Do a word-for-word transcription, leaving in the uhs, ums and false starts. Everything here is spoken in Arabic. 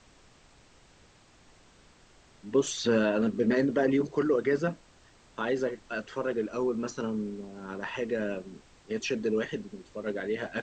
بص، آه، انا بما ان بقى اليوم كله اجازه، فعايز اتفرج الاول مثلا على حاجه هي تشد الواحد نتفرج عليها.